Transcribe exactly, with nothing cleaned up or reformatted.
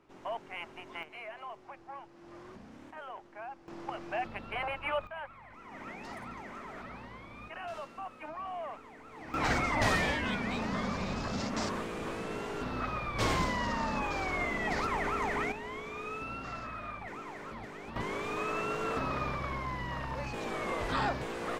Okay, C J. Hey, I know a quick route. Hello, cop. What, back again, idiota? Get out of the fucking road!